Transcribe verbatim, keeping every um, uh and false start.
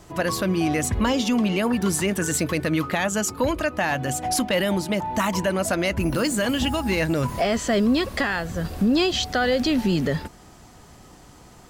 Para as famílias, mais de um milhão e duzentas e cinquenta mil casas contratadas. Superamos metade da nossa meta em dois anos de governo. Essa é minha casa, minha história de vida.